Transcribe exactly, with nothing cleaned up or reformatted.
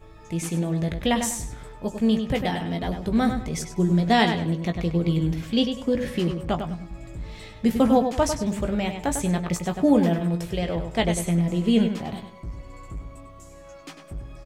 till sin ålderklass och knipper därmed automatiskt guldmedaljen i kategorin flickor fjorton. Vi får hoppas hon får mäta sina prestationer mot fler åkare senare i vinter.